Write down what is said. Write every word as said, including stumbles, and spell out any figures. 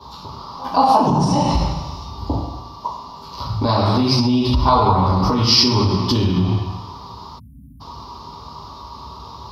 Oh, fantastic. Now, do these need powering? I'm pretty sure they do.